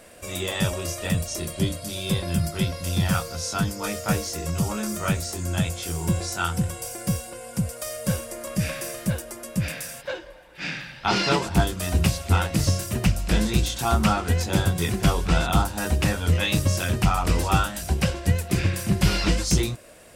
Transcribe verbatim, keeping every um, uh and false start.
The air was dense, it breathed me in and breathed me out, the same way facing, all embracing nature all the same. I felt home in this place, and each time I returned it felt that I had never been so far away. The scene